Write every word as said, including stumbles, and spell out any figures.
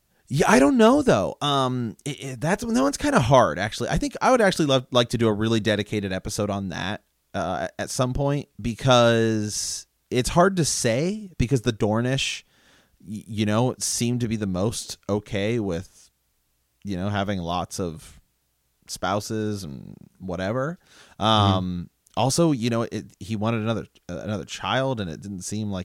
Yeah, I don't know though. Um, it, it, that's that one's kind of hard actually. I think I would actually love like to do a really dedicated episode on that uh, at some point, because it's hard to say, because the Dornish, you know, seem to be the most okay with, you know, having lots of spouses and whatever. Um, mm-hmm. Also, you know, it, he wanted another uh, another child, and it didn't seem like